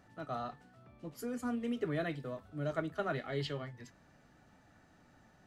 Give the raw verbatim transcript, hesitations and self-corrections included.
なんか、もう通算で見ても柳と村上かなり相性がいいんです。